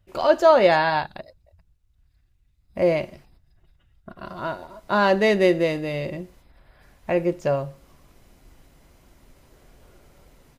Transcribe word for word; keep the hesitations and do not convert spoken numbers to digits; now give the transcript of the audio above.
꺼져야, 예. 아, 아, 네네네네. 알겠죠.